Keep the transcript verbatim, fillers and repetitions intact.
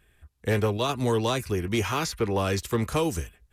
and a lot more likely to be hospitalized from COVID.